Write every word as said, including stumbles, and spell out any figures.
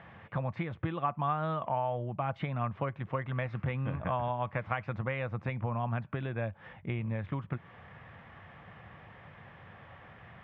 kommer til at spille ret meget, og bare tjener en frygtelig, frygtelig masse penge, og, og kan trække sig tilbage og så tænke på, om han spillede da en uh, slutspil.